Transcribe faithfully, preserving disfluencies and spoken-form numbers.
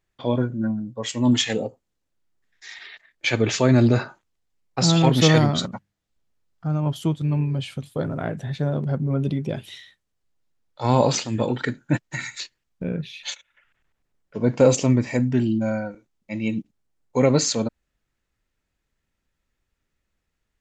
حوار ان برشلونه مش هيبقى مش هيبقى الفاينل ده. حاسس انا حوار مش حلو بصراحه. بصراحه. انا مبسوط انهم مش في الفاينل عادي عشان انا بحب مدريد يعني. اه اصلا بقول كده. ماشي. طب انت اصلا بتحب ال يعني الكوره بس ولا؟